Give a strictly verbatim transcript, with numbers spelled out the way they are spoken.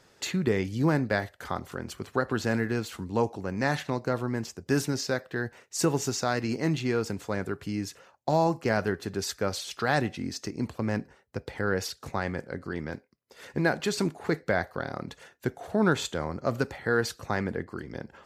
two-day U N-backed conference with representatives from local and national governments, the business sector, civil society, N G Os, and philanthropies, all gathered to discuss strategies to implement the Paris Climate Agreement. And now, just some quick background. The cornerstone of the Paris Climate Agreement